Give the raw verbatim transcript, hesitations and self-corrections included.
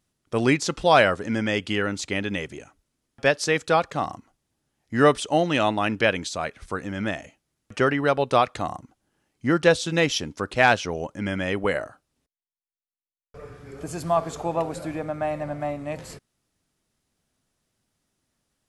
the lead supplier of M M A gear in Scandinavia. Bet Safe dot com, Europe's only online betting site for M M A. Dirty Rebel dot com, your destination for casual M M A wear. This is Marcus Corval with Studio M M A and M M A Net.